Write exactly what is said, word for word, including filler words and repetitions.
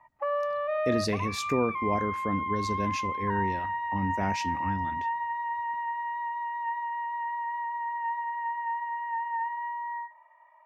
It is a historic waterfront residential area on Vashon Island.